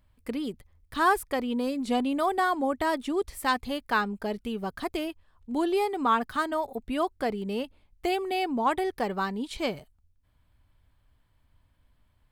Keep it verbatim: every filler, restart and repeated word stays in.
ક્રીત, ખાસ કરીને જનીનોના મોટા જૂથ સાથે કામ કરતી વખતે બુલિયન માળખાનો ઉપયોગ કરીને તેમને મૉડલ કરવાની છે.